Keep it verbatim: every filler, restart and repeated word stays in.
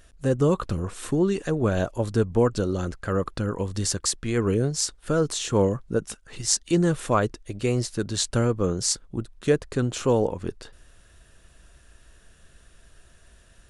The doctor, fully aware of the borderline character of this experience, felt sure that his inner fight against the disturbance would get control of it.